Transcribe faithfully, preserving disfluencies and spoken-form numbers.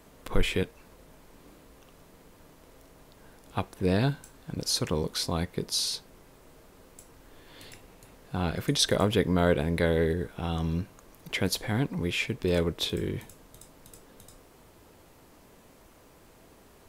push it up there, and it sort of looks like it's uh, if we just go object mode and go um, transparent, we should be able to